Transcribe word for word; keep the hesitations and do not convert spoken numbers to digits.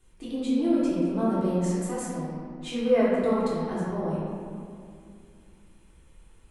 The ingenuity of the mother being successful, she reared the daughter as a boy.